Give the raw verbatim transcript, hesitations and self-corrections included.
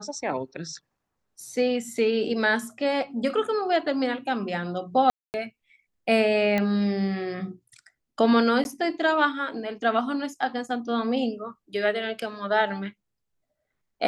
hacia otras. Sí, sí, y más que yo creo que me voy a terminar cambiando porque em, como no estoy trabajando, el trabajo no es acá en Santo Domingo, yo voy a tener que mudarme.